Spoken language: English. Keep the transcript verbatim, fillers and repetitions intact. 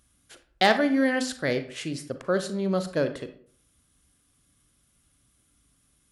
If ever you're in a scrape, she's the person you must go to.